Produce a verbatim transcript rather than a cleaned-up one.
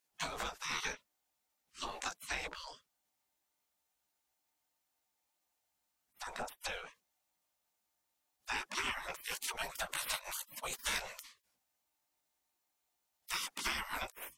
over there, on the table. And us too. Their parents is doing the business we send. Their parents